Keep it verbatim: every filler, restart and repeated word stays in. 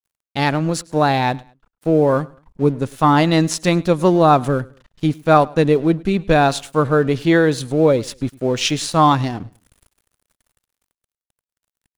Adam was glad, for, with the fine instinct of a lover, he felt that it would be best for her to hear his voice before she saw him.